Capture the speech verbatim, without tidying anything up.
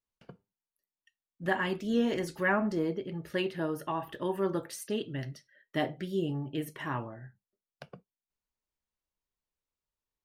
The idea is grounded in Plato's oft-overlooked statement that being is power.